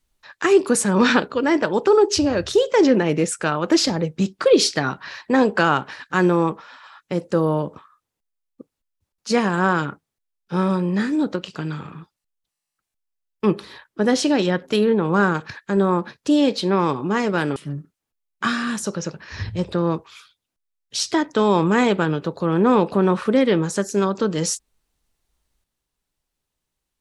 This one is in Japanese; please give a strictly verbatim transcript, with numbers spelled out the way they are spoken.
愛子さんは、この間音の違いを聞いたじゃないですか。私、あれびっくりした。なんか、あの、えっと、じゃあ、うん、何の時かな。うん。私がやっているのは、あの、ティーエイチ の前歯の、うん、ああ、そうかそうか。えっと、舌と前歯のところのこの触れる摩擦の音です。